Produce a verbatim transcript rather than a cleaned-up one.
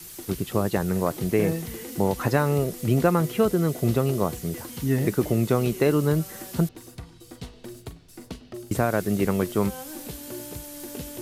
이렇게 좋아하지 않는 것 같은데 네. 뭐 가장 민감한 키워드는 공정인 것 같습니다. 예. 근데 그 공정이 때로는 기사라든지 이런 걸 좀